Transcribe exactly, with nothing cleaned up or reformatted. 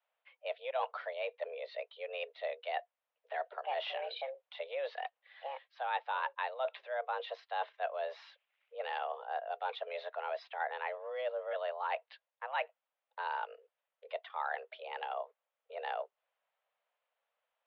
if you don't create the music, you need to get their permission, permission. to use it. Yeah. So I thought, I looked through a bunch of stuff that was, you know, a, a bunch of music when I was starting, and I really, really liked, I liked um, guitar and piano, you know,